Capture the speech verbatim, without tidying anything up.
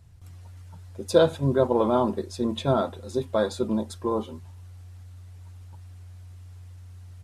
The turf and gravel around it seemed charred as if by a sudden explosion.